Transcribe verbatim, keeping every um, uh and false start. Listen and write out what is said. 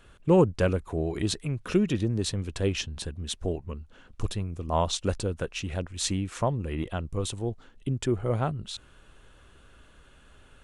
"Lord Delacour is included in this invitation," said Miss Portman, putting the last letter that she had received from Lady Anne Percival into her hands.